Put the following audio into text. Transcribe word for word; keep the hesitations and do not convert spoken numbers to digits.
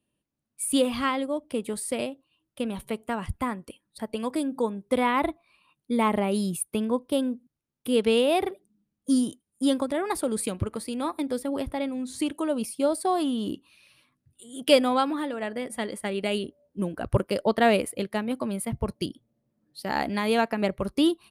si es algo que yo sé que me afecta bastante. O sea, tengo que encontrar la raíz, tengo que, que ver y, y encontrar una solución, porque si no, entonces voy a estar en un círculo vicioso y, y que no vamos a lograr de sal, salir ahí nunca, porque otra vez, el cambio comienza es por ti. O sea, nadie va a cambiar por ti